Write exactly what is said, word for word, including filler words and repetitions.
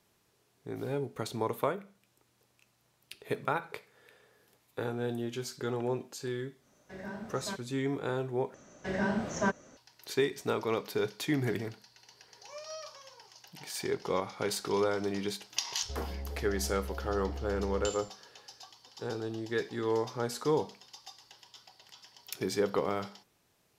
in there. We'll press modify, hit back, and then you're just going to want to press resume and what? See, it's now gone up to two million. You see I've got a high score there, and then you just kill yourself or carry on playing or whatever, and then you get your high score. You see I've got a